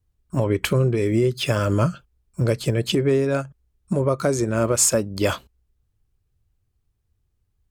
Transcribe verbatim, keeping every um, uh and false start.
mu bitundu eby'ekyama nga kino kibeera mu bakazi n'abasajja.